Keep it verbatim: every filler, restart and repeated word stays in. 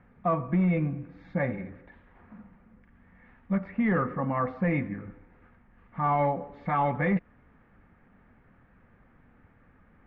of being saved. Let's hear from our Savior how salvation